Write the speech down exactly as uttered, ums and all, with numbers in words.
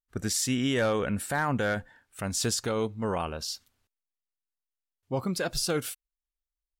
with the C E O and founder, Francisco Morales. Welcome to episode